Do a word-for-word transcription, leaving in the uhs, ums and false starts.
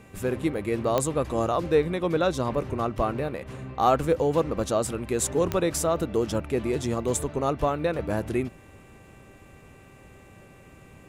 फिरकी में गेंदबाजों का कोहराम देखने को मिला, जहां पर कुणाल पांड्या ने आठवें ओवर में पचास रन के स्कोर पर एक साथ दो झटके दिए। जी हां दोस्तों, कुणाल पांड्या ने बेहतरीन